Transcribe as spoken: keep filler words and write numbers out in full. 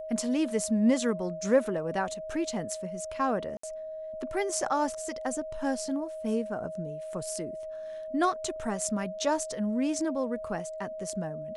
and to leave this miserable driveller without a pretence for his cowardice, the prince asks it as a personal favour of me, forsooth, not to press my just and reasonable request at this moment,